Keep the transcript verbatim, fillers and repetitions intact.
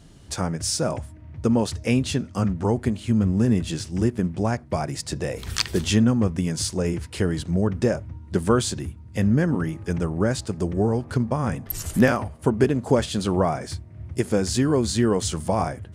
Time itself. The most ancient, unbroken human lineages live in black bodies today. The genome of the enslaved carries more depth, diversity, and memory than the rest of the world combined. Now, forbidden questions arise. If A zero zero survived,